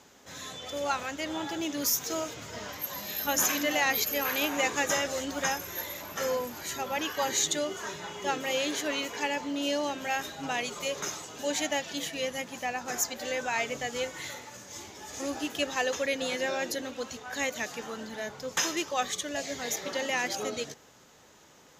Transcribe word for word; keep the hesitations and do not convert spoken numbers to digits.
তো আমাদের মতনই দুস্থ হসপিটালে আসলে অনেক দেখা যায় বন্ধুরা, তো সবারই কষ্ট। তো আমরা এই শরীর খারাপ নিয়েও আমরা বাড়িতে বসে থাকি, শুয়ে থাকি, তারা হসপিটালের বাইরে তাদের রোগীকে ভালো করে নিয়ে যাওয়ার জন্য প্রতীক্ষায় থাকে বন্ধুরা। তো খুবই কষ্ট লাগে হসপিটালে আসলে দেখ